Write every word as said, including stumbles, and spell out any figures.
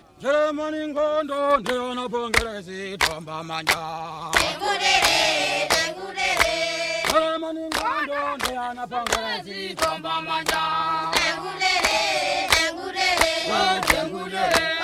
Jeremani ngondo ndio napongera sitomba manja. Tengudere, tengudere. Jeremani ngondo ndio napongera sitomba manja. Tengudere, tengudere. Tengudere.